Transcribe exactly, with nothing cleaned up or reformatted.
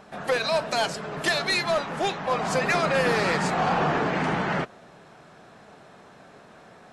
¡Pelotas! ¡Que viva el fútbol, señores!